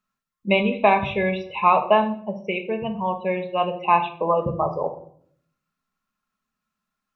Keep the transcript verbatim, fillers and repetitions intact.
Manufacturers tout them as safer than halters that attach below the muzzle.